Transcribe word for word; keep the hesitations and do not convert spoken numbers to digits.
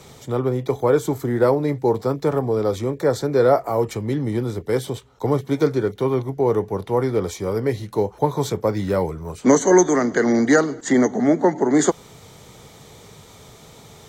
Nacional Benito Juárez sufrirá una importante remodelación que ascenderá a ocho mil millones de pesos, como explica el director del Grupo Aeroportuario de la Ciudad de México, Juan José Padilla Olmos. No solo durante el Mundial, sino como un compromiso